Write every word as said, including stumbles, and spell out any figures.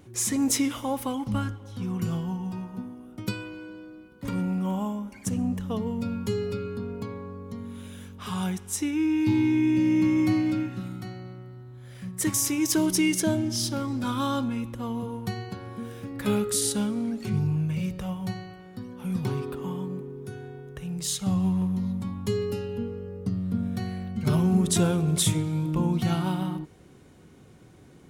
星矢可否不要老，伴我征討。孩子，即使早知真相那味道，卻想完美到去違抗定數。偶像全部也